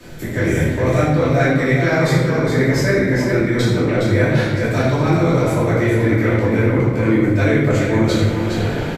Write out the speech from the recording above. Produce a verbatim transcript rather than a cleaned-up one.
Fiscalía. Por lo tanto, la tiene claro siempre lo que tiene que hacer y que hacer el diverso de la sociedad. Se están tomando de la forma que ellos tienen que responder por el inventario y para